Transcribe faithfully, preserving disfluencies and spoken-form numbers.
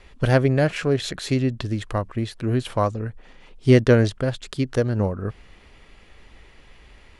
But having naturally succeeded to these properties through his father, he had done his best to keep them in order.